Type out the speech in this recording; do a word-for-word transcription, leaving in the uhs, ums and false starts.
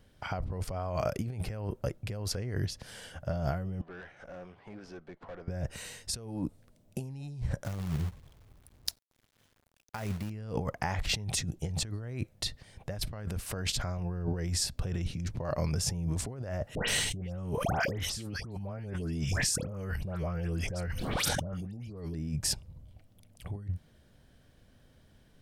high profile, uh, even Gale, like Gale Sayers. Uh, I remember um, he was a big part of that. So any um, idea or action to integrate, that's probably the first time where race played a huge part on the scene. Before that, you know, it's through minor leagues, or not minor leagues, sorry, um, the New York leagues were